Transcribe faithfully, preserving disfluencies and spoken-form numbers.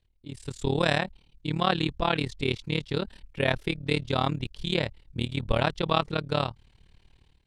इस सोहै हिमालयी प्हाड़ी स्टेशनें च ट्रैफिक दे जाम दिक्खियै मिगी बड़ा चबात लग्गा।